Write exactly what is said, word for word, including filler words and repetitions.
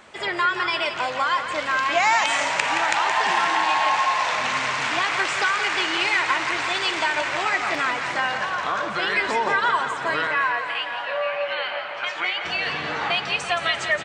You are nominated a lot tonight. Yes. And you are also nominated, yeah, for Song of the Year. I'm presenting that award tonight, so oh, fingers cool. crossed for All you guys. Right. Thank you very much. And thank you, thank you so much for